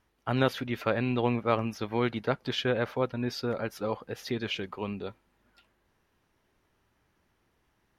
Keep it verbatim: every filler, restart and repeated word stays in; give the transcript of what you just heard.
Anlass für die Veränderung waren sowohl didaktische Erfordernisse als auch ästhetische Gründe.